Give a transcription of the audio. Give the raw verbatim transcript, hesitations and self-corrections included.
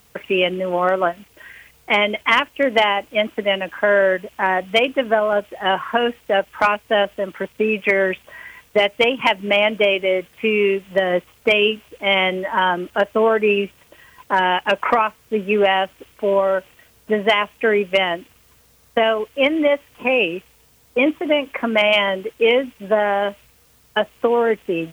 in New Orleans. And after that incident occurred, uh, they developed a host of process and procedures that they have mandated to the states and um, authorities uh, across the U S for disaster events. So in this case, Incident Command is the authority,